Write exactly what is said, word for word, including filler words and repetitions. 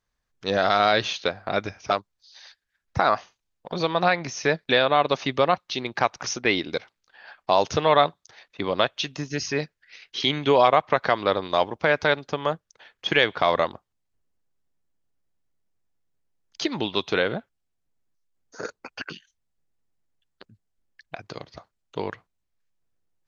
Ya işte hadi tamam. Tamam. O zaman hangisi? Leonardo Fibonacci'nin katkısı değildir. Altın Oran, Fibonacci dizisi, Hindu-Arap rakamlarının Avrupa'ya tanıtımı, türev kavramı. Kim buldu türevi? Hadi oradan. Doğru.